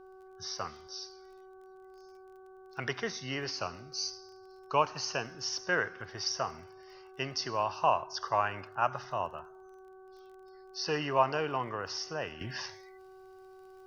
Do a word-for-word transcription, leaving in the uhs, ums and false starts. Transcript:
as sons. And because you are sons, God has sent the Spirit of his Son into our hearts, crying, Abba, Father. So you are no longer a slave,